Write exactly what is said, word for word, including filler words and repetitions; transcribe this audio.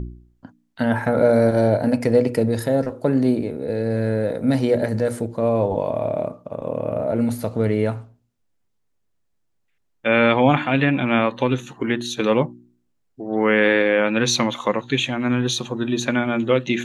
أنا ح- آه، أنا كذلك بخير. قل لي، آه، ما هي أهدافك و- آه، المستقبلية؟ آه، هو أنا حاليا أنا طالب في كلية الصيدلة، وأنا لسه ما اتخرجتش، يعني أنا لسه فاضل لي سنة. أنا دلوقتي